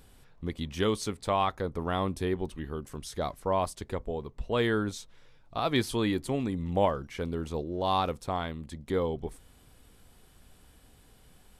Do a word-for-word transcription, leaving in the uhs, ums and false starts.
Mickey Joseph talk at the roundtables. We heard from Scott Frost, a couple of the players. Obviously, it's only March, and there's a lot of time to go before